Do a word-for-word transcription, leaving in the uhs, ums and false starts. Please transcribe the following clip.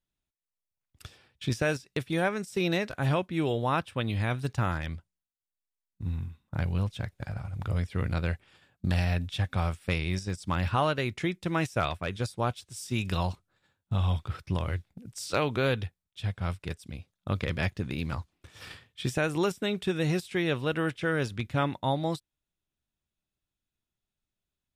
She says, if you haven't seen it, I hope you will watch when you have the time. Mm, I will check that out. I'm going through another mad Chekhov phase. It's my holiday treat to myself. I just watched The Seagull. Oh, good Lord. It's so good. Chekhov gets me. Okay, back to the email. She says, listening to the history of literature has become almost